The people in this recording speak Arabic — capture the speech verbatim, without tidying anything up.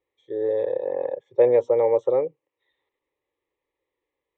في في تانية ثانوي مثلًا.